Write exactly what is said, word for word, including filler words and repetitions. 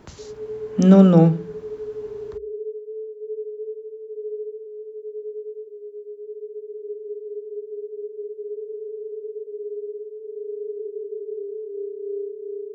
ну ну